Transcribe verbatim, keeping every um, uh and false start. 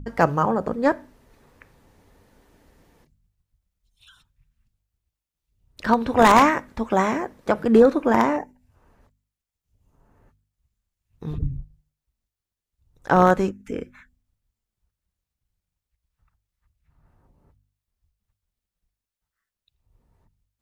cầm máu là tốt nhất. Không, thuốc lá, thuốc lá, trong cái điếu thuốc lá. Ừm. Ờ, thì thì